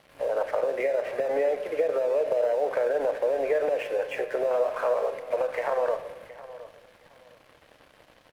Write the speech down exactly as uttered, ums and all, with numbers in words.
نفران دیگر رسیدن میان که دیگر به آقای براغون کردن نفران دیگر نشدن چون که من حالت همه را